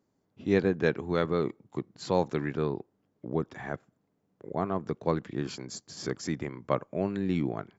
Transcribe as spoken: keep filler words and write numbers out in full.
He added that whoever could solve the riddle would have one of the qualifications to succeed him, but only one.